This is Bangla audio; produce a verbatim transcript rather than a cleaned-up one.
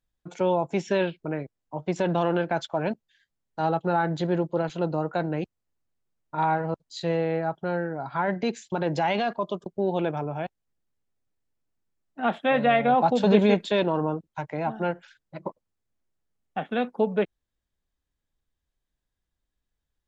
মাত্র অফিসের মানে অফিসের ধরনের কাজ করেন, তাহলে আপনার আট জিবির উপর আসলে দরকার নাই। আর হচ্ছে আপনার হার্ড ডিস্ক মানে জায়গা কতটুকু হলে ভালো হয়? আসলে আহ জায়গাও খুব পাঁচশো জিবি বেশি। হচ্ছে নর্মাল থাকে আহ, আপনার এখন। আসলে খুব বেশি